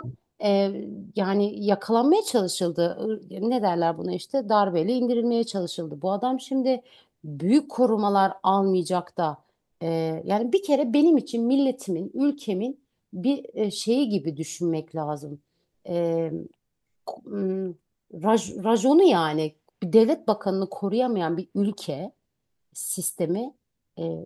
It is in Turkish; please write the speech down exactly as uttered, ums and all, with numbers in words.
Eee, yani yakalanmaya çalışıldı. Iıı, ne derler buna işte, darbeyle indirilmeye çalışıldı. Bu adam şimdi büyük korumalar almayacak da, eee, yani bir kere benim için milletimin, ülkemin bir, eee, şeyi gibi düşünmek lazım. Emm, ko ımm, raj rajonu yani bir devlet bakanını koruyamayan bir ülke sistemi, eee,